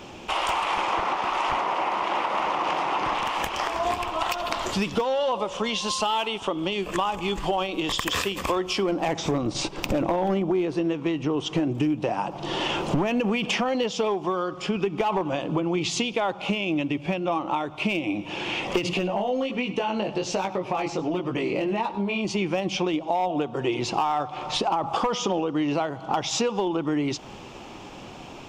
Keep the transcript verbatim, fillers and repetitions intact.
The goal of a free society, from me, my viewpoint, is to seek virtue and excellence, and only we as individuals can do that. When we turn this over to the government, when we seek our king and depend on our king, it can only be done at the sacrifice of liberty, and that means eventually all liberties, our, our personal liberties, our, our civil liberties.